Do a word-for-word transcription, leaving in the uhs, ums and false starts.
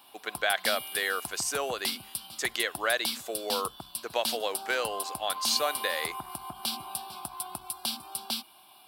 open back up their facility to get ready for the Buffalo Bills on Sunday.